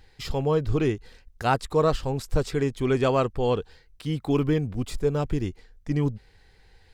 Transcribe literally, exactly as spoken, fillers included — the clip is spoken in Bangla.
সময় ধরে কাজ করা সংস্থা ছেড়ে চলে যাওয়ার পর কী করবেন বুঝতে না পেরে তিনি উদ্